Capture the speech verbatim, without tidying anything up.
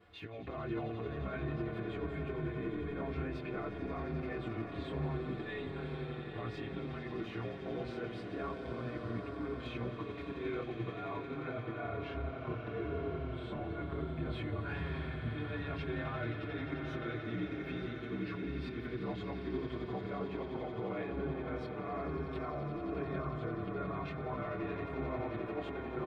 Si on parie, on connaît mal les effets sur le futur des villes, mélange respiratoire, une caisse ou qui sont dans les bouteilles. Principe de précaution, on s'abstient, prenez plutôt l'option cocktail au bar de la plage. Cocktail sans alcool, bien sûr. De manière générale, quelle que soit l'activité physique que vous choisissez, faites en sorte que votre température corporelle ne dépasse pas quarante degrés. Ça vous la marche pour en arriver à l'effort avant que les forces